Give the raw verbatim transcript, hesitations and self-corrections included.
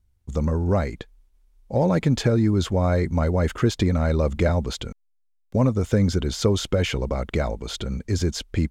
of them are right. All I can tell you is why my wife Christy and I love Galveston. One of the things that is so special about Galveston is its people.